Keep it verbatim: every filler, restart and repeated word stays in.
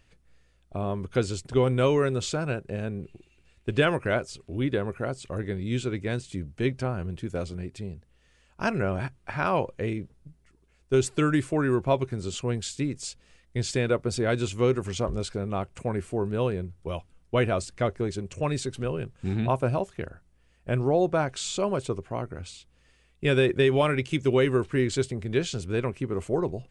um, because it's going nowhere in the Senate. And the Democrats, we Democrats, are going to use it against you big time in two thousand eighteen. I don't know how a those thirty, forty Republicans in swing seats can stand up and say, I just voted for something that's going to knock twenty-four million, well, White House calculation, twenty-six million mm-hmm. off of health care and roll back so much of the progress. You know, they, they wanted to keep the waiver of pre-existing conditions, but they don't keep it affordable.